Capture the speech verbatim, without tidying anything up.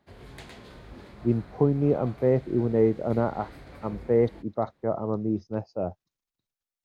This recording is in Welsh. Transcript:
Fi'n poeni am beth i wneud yna ac am beth i bacio am y mis nesaf.